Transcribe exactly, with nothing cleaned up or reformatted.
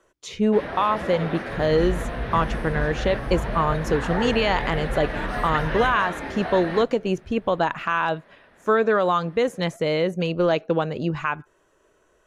too often because entrepreneurship is on social media and it's like on blast. People look at these people that have further along businesses, maybe like the one that you have